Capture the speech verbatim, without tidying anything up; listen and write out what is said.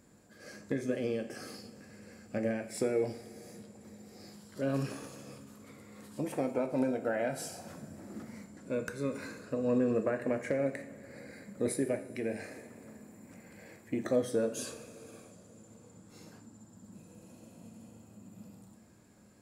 is the ant I got. So um, I'm just going to dump them in the grass because uh, I don't want them in the back of my truck. Let's see if I can get a few close-ups.